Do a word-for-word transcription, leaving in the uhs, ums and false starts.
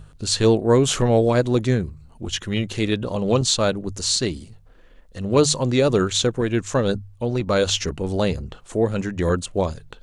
This hill rose from a wide lagoon, which communicated on one side with the sea, and was on the other separated from it only by a strip of land, four hundred yards wide.